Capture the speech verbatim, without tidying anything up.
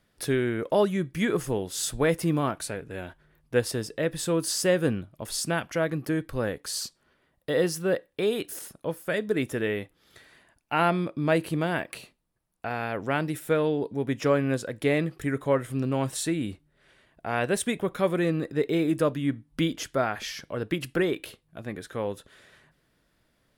To all you beautiful, sweaty marks out there, this is episode seven of Snapdragon Duplex. It is the eighth of February today. I'm Mikey Mac. Uh, Randy Phil will be joining us again, pre-recorded from the North Sea. Uh, this week we're covering the A E W Beach Bash, or the Beach Break, I think it's called.